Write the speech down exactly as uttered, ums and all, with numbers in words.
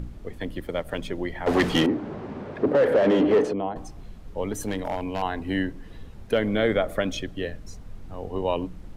We thank you for that friendship we have with you. We pray for any here tonight or listening online who don't know that friendship yet, or who are